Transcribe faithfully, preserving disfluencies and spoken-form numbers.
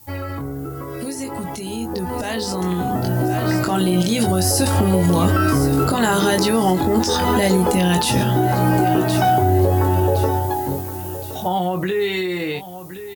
Vous écoutez de pages en monde, quand les livres se font voix, quand la radio rencontre la littérature. Tremblez!